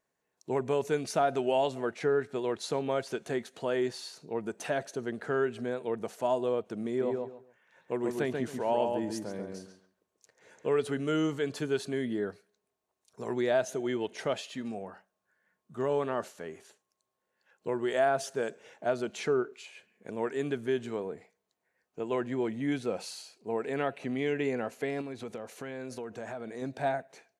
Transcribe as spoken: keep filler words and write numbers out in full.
Lord, both inside the walls of our church, but Lord, so much that takes place. Lord, the text of encouragement, Lord, the follow-up, the meal. Lord, we Lord, thank, we thank you for all of these things. things. Lord, as we move into this new year, Lord, we ask that we will trust you more, grow in our faith. Lord, we ask that as a church, and Lord, individually, that Lord, you will use us, Lord, in our community, in our families, with our friends, Lord, to have an impact